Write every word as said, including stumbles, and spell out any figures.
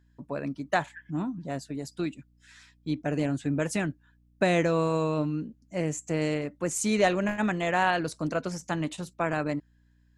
lo pueden quitar, ¿no? Ya eso ya es tuyo. Y perdieron su inversión. Pero, este, pues sí, de alguna manera los contratos están hechos para beneficiar